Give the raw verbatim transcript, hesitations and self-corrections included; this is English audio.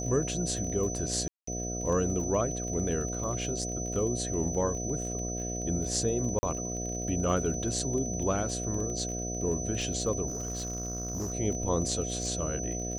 Merchants who go to sea are in the right when they are cautious that those who embark with them in the same bottom be neither dissolute blasphemers nor vicious otherwise, looking upon such society